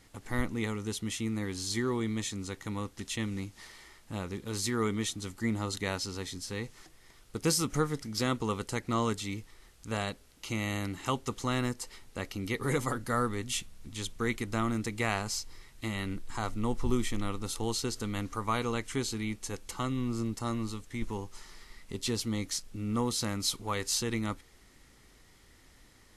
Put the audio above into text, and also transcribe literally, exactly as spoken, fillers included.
apparently out of this machine there is zero emissions that come out the chimney. Uh, there, uh, zero emissions of greenhouse gases, I should say. But this is a perfect example of a technology that can help the planet, that can get rid of our garbage, just break it down into gas, and have no pollution out of this whole system, and provide electricity to tons and tons of people. It just makes no sense why it's sitting up.